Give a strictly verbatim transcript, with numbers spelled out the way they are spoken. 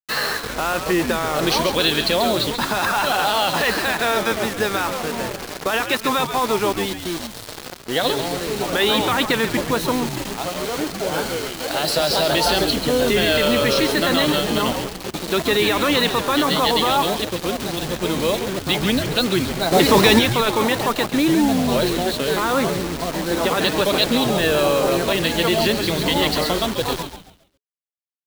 Ah putain. Ah mais je suis pas près d'être vétéran moi aussi. Un peu plus de marre peut-être. Bon alors qu'est-ce qu'on va prendre aujourd'hui ici? Des gardons. Bah il paraît qu'il n'y avait plus de poissons. Ah ça, ça a baissé un petit peu. T'es mais... venu pêcher cette non, année? Non, non, non, non. Donc il y a des gardons, il y a des popones encore au bord? Il y a des gardons, des popones, toujours des popones au bord, des gouines, plein de gouines. Et pour gagner, il faudra combien? trois à quatre mille ou... Ouais, je pense, ouais. Ah oui. Il y aura des trois à quatre mille, mais euh, après il y, y a des dizaines qui vont se gagner avec cinq cents grammes peut-être.